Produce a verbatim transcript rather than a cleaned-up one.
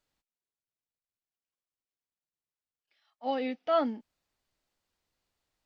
어, 일단